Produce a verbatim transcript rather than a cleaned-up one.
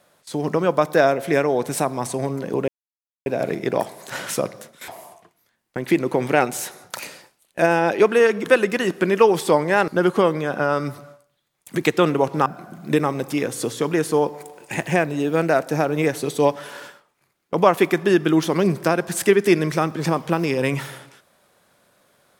Så de har jobbat där flera år tillsammans och hon och det är där idag. Så att en kvinnokonferens. Jag blev väldigt gripen i lovsången när vi sjöng vilket underbart namn, det namnet Jesus. Jag blev så hängiven där till Herren Jesus och jag bara fick ett bibelord som jag inte hade skrivit in i min planering.